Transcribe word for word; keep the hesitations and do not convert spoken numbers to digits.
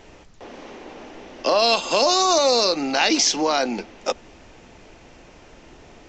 Oh, nice one.